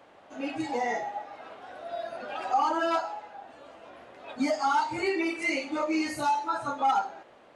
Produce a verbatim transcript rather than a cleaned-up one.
meeting है और ये आखिरी मीटिंग, क्योंकि ये सातवां संवाद